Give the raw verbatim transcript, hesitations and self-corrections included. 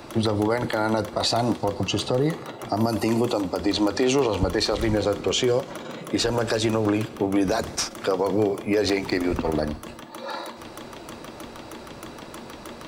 Els de govern que han anat passant pel consistori han mantingut en petits matisos les mateixes línies d'actuació i sembla que hagin oblidat que hi ha gent que hi viu tot l'any.